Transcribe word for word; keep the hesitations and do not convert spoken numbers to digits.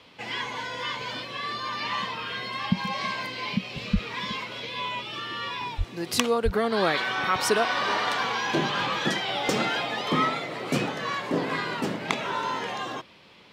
The two oh to Groeneweg, pops it up.